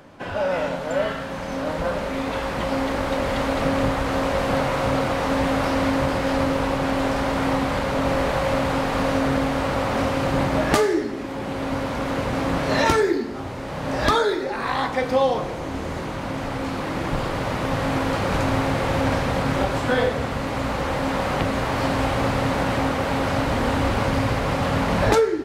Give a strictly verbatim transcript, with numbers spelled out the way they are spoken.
Told. That's straight.